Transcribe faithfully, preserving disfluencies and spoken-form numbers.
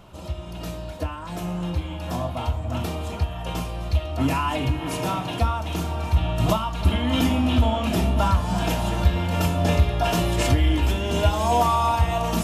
Jeg husker godt, hvor byen munden var.